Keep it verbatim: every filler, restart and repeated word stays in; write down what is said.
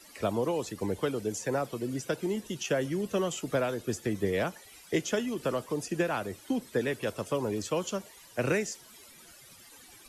clamorosi come quello del Senato degli Stati Uniti ci aiutano a superare questa idea e ci aiutano a considerare tutte le piattaforme dei social res-